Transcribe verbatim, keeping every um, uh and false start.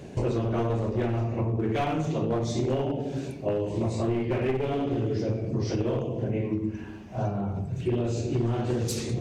les alcaldes de Tiana republicans, l'Eduard Simó, el Marcelí Garriga i el Josep Rosselló. Tenim aquí les imatges